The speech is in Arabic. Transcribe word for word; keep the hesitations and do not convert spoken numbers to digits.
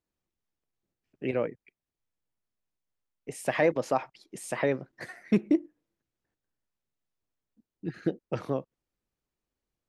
ايه رأيك؟ السحابة صاحبي، السحابة.